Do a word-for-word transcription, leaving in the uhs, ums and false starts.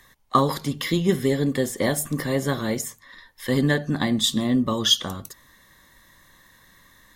Auch die Kriege während des Ersten Kaiserreichs verhinderten einen schnellen Baustart.